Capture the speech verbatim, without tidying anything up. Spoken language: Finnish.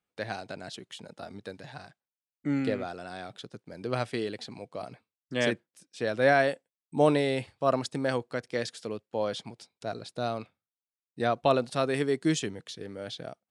tehdään tänä syksynä tai miten tehdään mm. keväällä nämä jaksot, että menty vähän fiiliksen mukaan. Yep. Sitten sieltä jäi moni varmasti mehukkaat keskustelut pois, mutta tällaista on. Ja paljon saatiin hyviä kysymyksiä myös ja